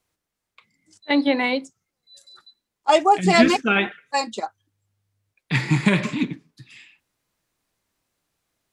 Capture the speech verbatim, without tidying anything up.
Thank you, Nate. Hey, what's our next like... adventure?